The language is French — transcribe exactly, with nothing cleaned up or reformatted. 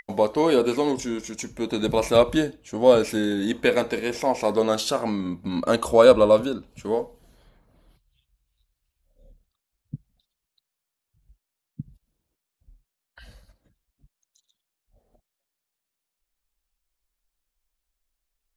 En bateau, il y a des zones où tu, tu, tu peux te déplacer à pied, tu vois, et c'est hyper intéressant, ça donne un charme mm, incroyable à la ville, tu vois.